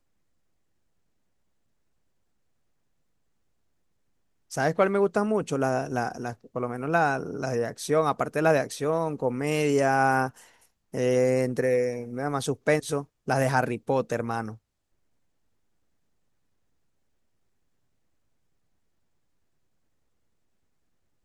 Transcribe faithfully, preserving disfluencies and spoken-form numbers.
¿Sabes cuál me gusta mucho? La, la, la- por lo menos la, la de acción, aparte de la de acción, comedia, eh, entre nada más suspenso, las de Harry Potter, hermano.